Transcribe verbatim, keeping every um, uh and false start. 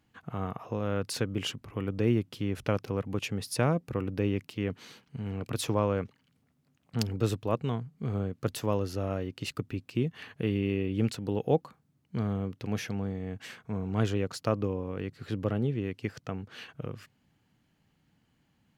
Але це більше про людей, які втратили робочі місця, про людей, які працювали безоплатно, працювали за якісь копійки, і їм це було ок. Тому що ми майже як стадо якихось баранів, яких там